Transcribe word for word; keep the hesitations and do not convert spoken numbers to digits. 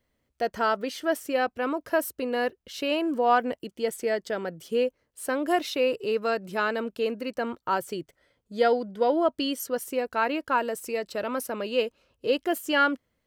तथा विश्वस्य प्रमुख स्पिनर् शेन् वार्न् इत्यस्य च मध्ये संघर्षे एव ध्यानं केन्द्रितम् आसीत्, यौ द्वौ अपि स्वस्य कार्यकालस्य चरमसमये एकस्यां